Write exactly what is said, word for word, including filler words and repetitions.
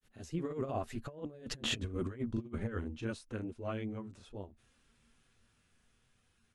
As he rode off, he called my attention to a great blue heron just then flying over the swamp.